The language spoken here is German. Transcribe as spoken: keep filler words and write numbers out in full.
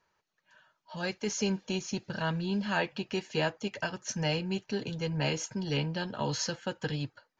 Heute sind Disipramin-haltige Fertigarzneimittel in den meisten Ländern außer Vertrieb.